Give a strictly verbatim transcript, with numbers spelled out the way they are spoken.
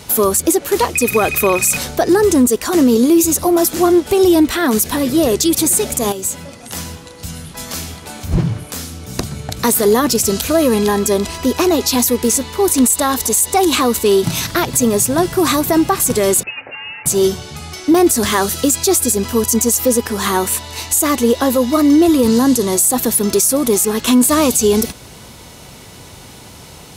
Force is a productive workforce, but London's economy loses almost one billion pounds per year due to sick days. As the largest employer in London, the N H S will be supporting staff to stay healthy, acting as local health ambassadors. Mental health is just as important as physical health. Sadly, over one million Londoners suffer from disorders like anxiety and